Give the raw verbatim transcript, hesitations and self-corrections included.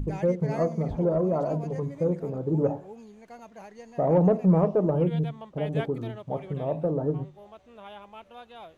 ارسنال حلو قوي على قد ما كنت شايف ان مدريد وحش. فهو ماتش النهارده اللي هيظهر الكلام ده كله، ماتش النهارده اللي هيظهر